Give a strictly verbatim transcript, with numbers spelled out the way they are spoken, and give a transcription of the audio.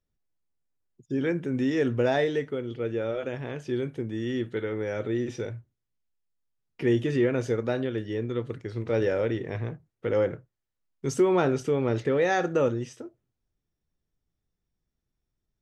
Sí lo entendí, el braille con el rayador, ajá, sí lo entendí, pero me da risa. Creí que se iban a hacer daño leyéndolo porque es un rayador y, ajá, pero bueno, no estuvo mal, no estuvo mal. Te voy a dar dos, ¿listo?